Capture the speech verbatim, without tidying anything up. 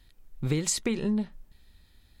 velspillende,